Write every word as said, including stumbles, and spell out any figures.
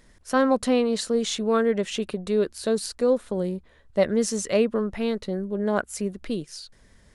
Simultaneously, she wondered if she could do it so skillfully that Missus Abram Panton would not see the piece.